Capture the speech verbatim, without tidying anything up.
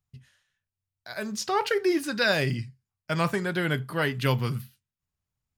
And Star Trek needs a day. And I think they're doing a great job of